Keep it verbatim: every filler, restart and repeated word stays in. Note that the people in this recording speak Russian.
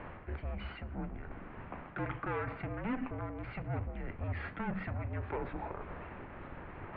Сегодня только семь лет, но не сегодня, и стоит сегодня пазуха.